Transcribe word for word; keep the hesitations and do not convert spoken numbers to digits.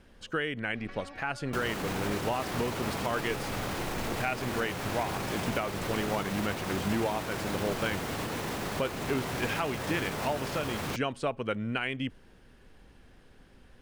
grade, ninety plus passing grade, but when he lost most of his targets, the passing grade dropped in two thousand twenty-one, and you mentioned it was new offense and the whole thing. But it was how he did it. All of a sudden, he jumps up with a ninety